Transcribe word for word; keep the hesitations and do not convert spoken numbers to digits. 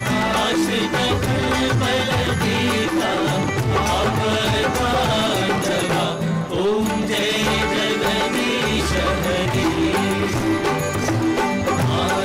Om Jai Jagdish Hari.